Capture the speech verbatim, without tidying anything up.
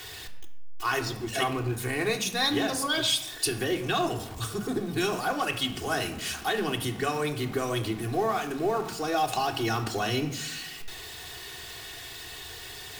Isaac would come with advantage then yes, in the West? To Vegas, no. no, I want to keep playing. I just want to keep going, keep going, keep. The more, the more playoff hockey I'm playing,